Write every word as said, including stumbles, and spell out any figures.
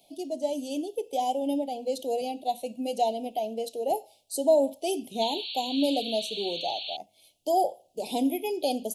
की बजाय ये नहीं कि तैयार होने में टाइम वेस्ट हो रहा है या ट्रैफिक में जाने में टाइम वेस्ट हो रहा है, सुबह उठते ही ध्यान काम में लगना शुरू हो जाता है। तो हंड्रेड एंड टेन